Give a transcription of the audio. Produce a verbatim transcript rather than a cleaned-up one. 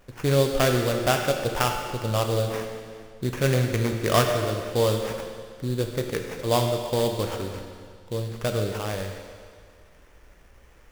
The Creole party went back up the path to the Nautilus, returning beneath the arches of the forest, through the thickets, along the coral bushes, going steadily higher.